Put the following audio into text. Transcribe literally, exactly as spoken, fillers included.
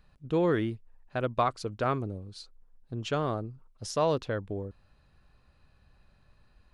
Dory had a box of dominoes, and John a solitaire board.